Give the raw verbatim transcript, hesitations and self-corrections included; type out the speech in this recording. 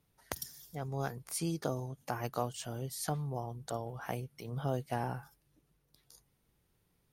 有無人知道大角嘴深旺道係點去㗎